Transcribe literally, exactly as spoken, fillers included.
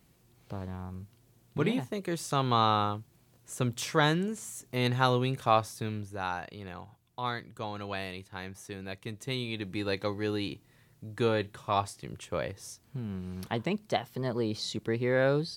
But um, what yeah. do you think are some uh, some trends in Halloween costumes that, you know, aren't going away anytime soon, that continue to be like a really good costume choice? Hmm. I think definitely superheroes.